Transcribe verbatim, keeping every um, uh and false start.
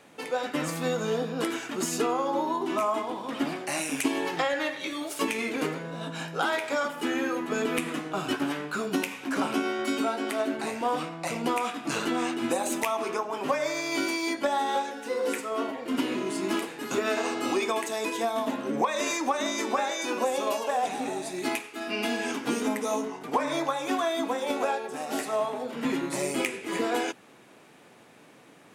Back this feeling for so long, and if you feel like I feel, baby, uh, come on, come on, rock, rock, come on, come on, come on. That's why we going way back to soul music. Yeah, we gon' take y'all way, way, way, way back. Music. Mm. We gon' go way, way, way, way back to soul music.